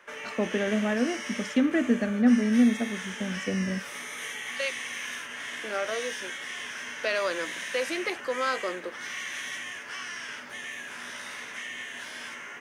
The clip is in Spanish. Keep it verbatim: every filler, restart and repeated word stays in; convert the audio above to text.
pero los varones tipo siempre te terminan poniendo en esa posición, siempre. Sí, la verdad que sí. Pero bueno, ¿te sientes cómoda con tu